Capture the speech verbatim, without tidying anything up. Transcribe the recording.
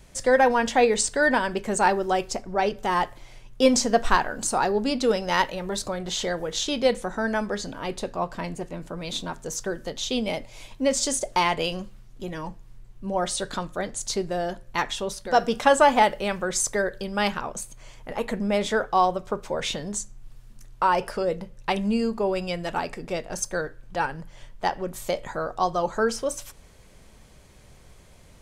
skirt, I want to try your skirt on because I would like to write that into the pattern. So I will be doing that. Amber's going to share what she did for her numbers, and I took all kinds of information off the skirt that she knit, and it's just adding, you know, more circumference to the actual skirt. But because I had Amber's skirt in my house and I could measure all the proportions, I could, I knew going in that I could get a skirt done that would fit her, although hers was